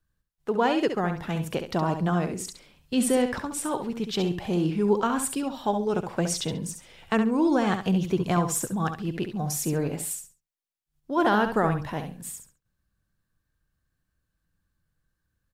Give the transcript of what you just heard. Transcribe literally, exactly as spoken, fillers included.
The way that growing pains get diagnosed is a consult with your G P, who will ask you a whole lot of questions and rule out anything else that might be a bit more serious. What are growing pains?